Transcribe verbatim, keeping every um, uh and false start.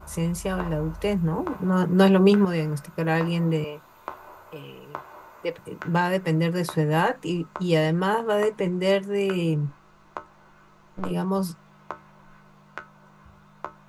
adolescencia o la adultez, ¿no? No, no es lo mismo diagnosticar a alguien de, eh, de- va a depender de su edad y, y además va a depender de, digamos,